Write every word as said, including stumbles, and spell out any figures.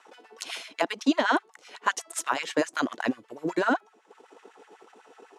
Ja, Bettina hat zwei Schwestern und einen Bruder.